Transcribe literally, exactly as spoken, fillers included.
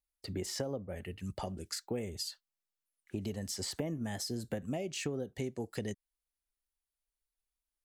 to be celebrated in public squares. He didn't suspend masses, but made sure that people could attend.